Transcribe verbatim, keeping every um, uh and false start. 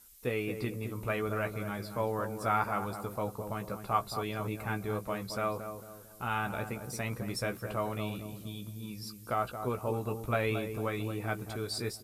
they didn't even play with a recognised forward, and Zaha was the focal point up top, so you know he can do it by himself. And I think the same can be said for Tony. He, he's got good hold-up play, the way he had the two assists